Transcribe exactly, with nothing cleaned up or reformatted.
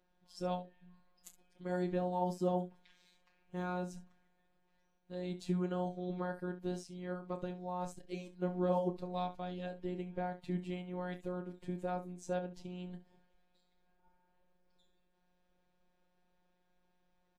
So, Maryville also has a two and oh home record this year, but they've lost eight in a row to Lafayette, dating back to January third of two thousand seventeen.